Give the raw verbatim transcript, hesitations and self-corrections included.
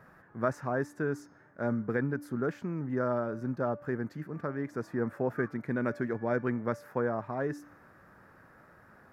Was heißt es, ähm, Brände zu löschen? Wir sind da präventiv unterwegs, dass wir im Vorfeld den Kindern natürlich auch beibringen, was Feuer heißt.